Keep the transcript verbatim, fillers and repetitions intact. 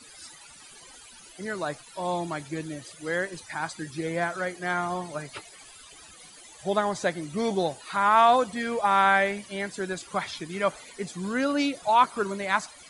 And you're like, oh my goodness, where is Pastor Jay at right now? Like, hold on one second. Google, how do I answer this question? You know, it's really awkward when they ask,